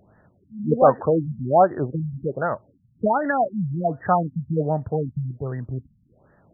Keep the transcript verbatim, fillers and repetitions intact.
Look how crazy the art is going to be taken out. China is like trying to do one point two billion people.